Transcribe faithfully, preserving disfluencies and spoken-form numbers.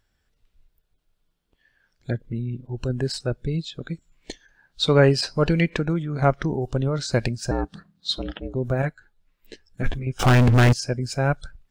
Let me open this web page. Okay, so guys, what you need to do, you have to open your settings app. So let me go back. Let me find my settings app.